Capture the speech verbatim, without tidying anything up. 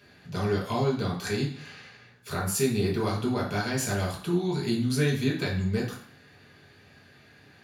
Dans le hall d'entrée, Francine et Eduardo apparaissent à leur tour et nous invitent à nous mettre